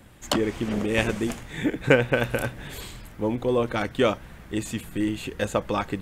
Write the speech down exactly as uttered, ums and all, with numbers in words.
Que merda, hein? Vamos colocar aqui, ó, esse feixe, essa placa